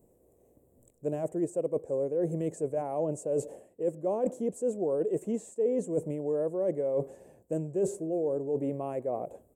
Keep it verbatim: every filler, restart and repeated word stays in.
Then after he set up a pillar there, he makes a vow and says, if God keeps his word, if he stays with me wherever I go, then this Lord will be my God.